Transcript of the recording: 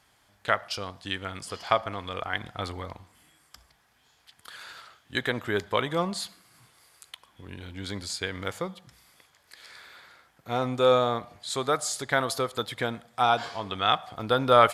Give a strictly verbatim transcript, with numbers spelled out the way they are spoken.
capture the events that happen on the line as well. You can create polygons. We are using the same method. And uh, so that's the kind of stuff that you can add on the map. And then there are